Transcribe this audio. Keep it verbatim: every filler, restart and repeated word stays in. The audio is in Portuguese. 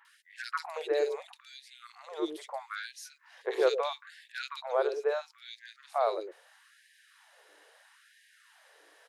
Já tô com ideias muito boas, um minuto de conversa. Eu já tô, já tô com várias ideias boas, mas me fala.